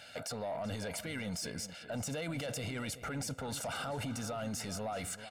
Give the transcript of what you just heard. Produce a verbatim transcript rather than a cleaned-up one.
a lot on his experiences, and today we get to hear his principles for how he designs his life